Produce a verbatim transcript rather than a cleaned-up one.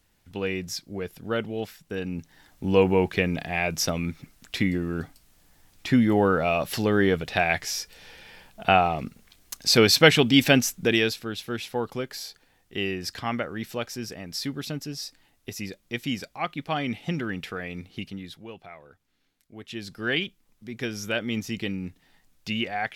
blades with Red Wolf, then Lobo can add some to your to your uh, flurry of attacks. Um, so his special defense that he has for his first four clicks is combat reflexes and super senses. If he's, if he's occupying hindering terrain, he can use willpower, which is great because that means he can deact